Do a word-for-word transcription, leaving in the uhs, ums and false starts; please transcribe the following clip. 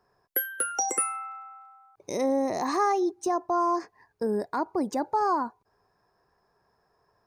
Uh, hai, Jabbar. Uh, apa, Jabbar?